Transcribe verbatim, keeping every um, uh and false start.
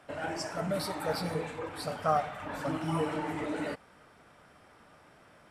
करने से कैसे सरकार बनती है।